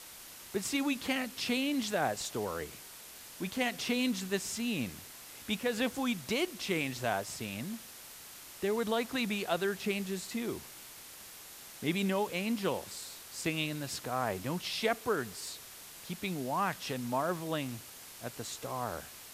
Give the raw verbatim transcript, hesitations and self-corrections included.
But see, we can't change that story. We can't change the scene. Because if we did change that scene, there would likely be other changes too. Maybe no angels singing in the sky, no shepherds keeping watch and marveling at the star.